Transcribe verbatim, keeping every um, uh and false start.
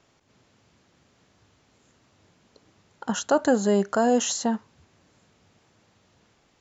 а что ты заикаешься